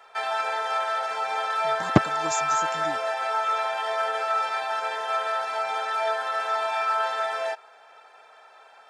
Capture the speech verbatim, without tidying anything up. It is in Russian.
Бабка восемьдесят лет.